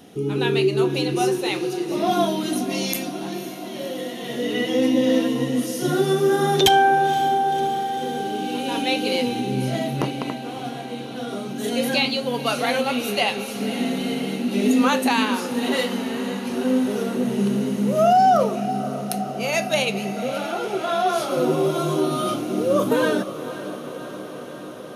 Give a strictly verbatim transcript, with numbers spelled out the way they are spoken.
I'm not making no peanut butter sandwiches. Always be I'm not making it. Just getting your little butt right on up the steps. It's my time. Woo! Yeah, baby. Woo.